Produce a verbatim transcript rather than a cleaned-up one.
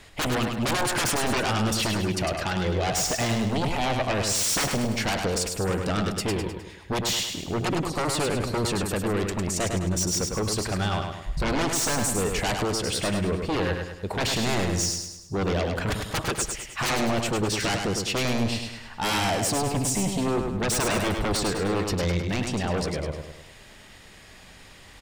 Hey everyone, my name is Chris Lambert. On this channel we talk Kanye West, and we have our second track list for Donda two, which we're getting closer and closer to February twenty-second when this is supposed to come out. So it makes sense that track lists are starting to appear. The question is, will the album come out? How much will this track list change? Uh, so we can see here, Westside Avenue posted earlier today, nineteen hours ago,